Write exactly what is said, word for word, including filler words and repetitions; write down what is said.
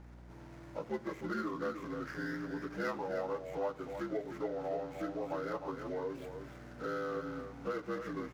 I put this meter next to the machine with a camera on it so I could see what was going on, see where my amperage was, and pay attention to